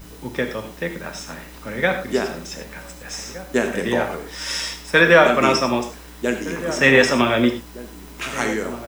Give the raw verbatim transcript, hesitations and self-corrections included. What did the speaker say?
受け取ってください。これがクリスチャン生活です。それではこの朝も聖霊様が見